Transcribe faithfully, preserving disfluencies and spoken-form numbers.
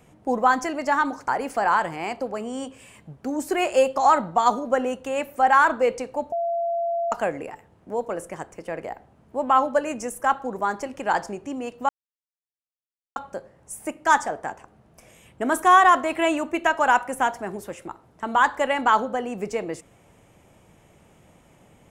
पूर्वांचल में जहां मुख्तारी फरार हैं, तो वहीं दूसरे एक और बाहुबली के फरार बेटे को पकड़ लिया है। वो पुलिस के हत्थे चढ़ गया। वो बाहुबली जिसका पूर्वांचल की राजनीति में एक वक्त सिक्का चलता था। नमस्कार, आप देख रहे हैं यूपी तक और आपके साथ मैं हूं सुषमा। हम बात कर रहे हैं बाहुबली विजय मिश्र।